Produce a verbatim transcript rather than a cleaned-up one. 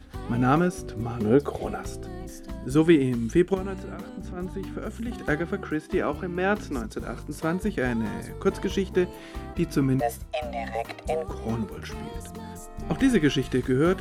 Mein Name ist Manuel Kronast. So wie im Februar neunzehnhundertachtundzwanzig veröffentlicht Agatha Christie auch im März neunzehnhundertachtundzwanzig eine Kurzgeschichte, die zumindest indirekt in Cornwall spielt. Auch diese Geschichte gehört